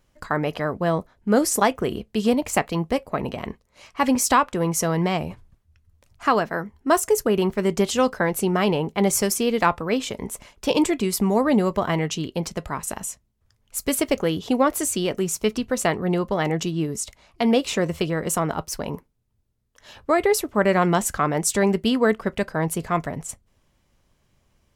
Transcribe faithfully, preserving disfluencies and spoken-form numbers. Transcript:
Carmaker will most likely begin accepting Bitcoin again, having stopped doing so in May. However, Musk is waiting for the digital currency mining and associated operations to introduce more renewable energy into the process. Specifically, he wants to see at least fifty percent renewable energy used and make sure the figure is on the upswing. Reuters reported on Musk's comments during the B-Word cryptocurrency conference.